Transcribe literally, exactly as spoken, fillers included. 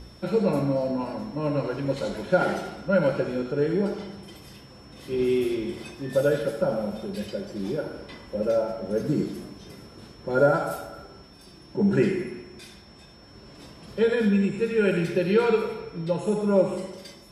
Nosotros no, no, no, no nos venimos a quejar, no hemos tenido tregua y, y para eso estamos en esta actividad, para rendir, para cumplir. En el Ministerio del Interior nosotros